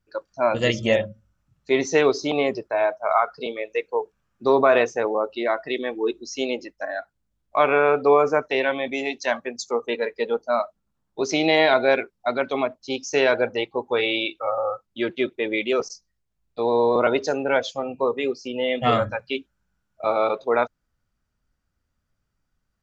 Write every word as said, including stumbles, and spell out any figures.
Cup था उधर गया जिसमें है। फिर से उसी ने जिताया था आखिरी में। देखो, दो बार ऐसा हुआ कि आखिरी में वो उसी ने जिताया। और दो हज़ार तेरह में भी चैंपियंस ट्रॉफी करके जो था, उसी ने, अगर अगर तुम ठीक से अगर देखो कोई यूट्यूब पे वीडियोस, तो रविचंद्र अश्विन को भी उसी ने बोला हाँ था कि अ, थोड़ा